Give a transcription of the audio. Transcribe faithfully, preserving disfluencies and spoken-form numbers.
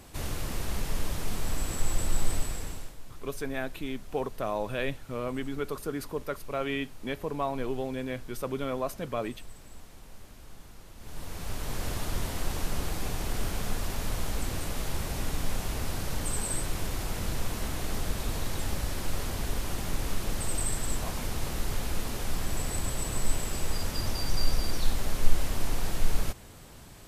Proste nejaký portál, hej. My by sme to chceli skôr tak spraviť neformálne, uvoľnenie, že sa budeme vlastne baviť.